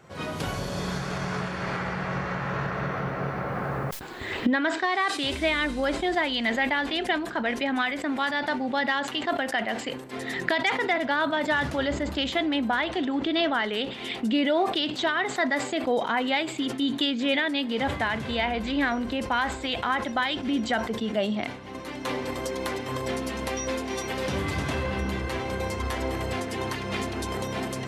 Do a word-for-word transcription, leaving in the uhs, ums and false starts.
नमस्कार, आप देख रहे हैं वॉइस न्यूज। आइए नजर डालते हैं प्रमुख खबर पे हमारे संवाददाता बूबा दास की खबर कटक से। कटक दरगाह बाजार पुलिस स्टेशन में बाइक लूटने वाले गिरोह के चार सदस्य को आई आई सी पी के जेरा ने गिरफ्तार किया है। जी हां, उनके पास से आठ बाइक भी जब्त की गई है।